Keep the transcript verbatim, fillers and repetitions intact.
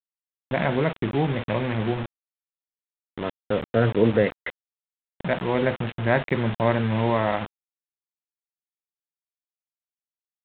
لا انا بقول لك هجوم، احنا قلنا هجوم. ما انا بقول باك. لا بقول لك مش متأكد من حوار ان هو